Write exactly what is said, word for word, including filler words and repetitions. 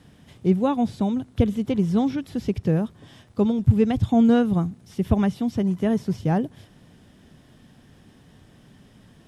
et voir ensemble quels étaient les enjeux de ce secteur, comment on pouvait mettre en œuvre ces formations sanitaires et sociales.